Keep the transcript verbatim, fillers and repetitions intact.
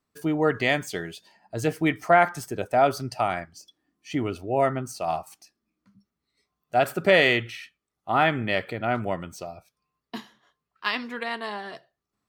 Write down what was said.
if we were dancers, as if we'd practiced it a thousand times. She was warm and soft. That's the page. I'm Nick, and I'm warm and soft. I'm Jordana,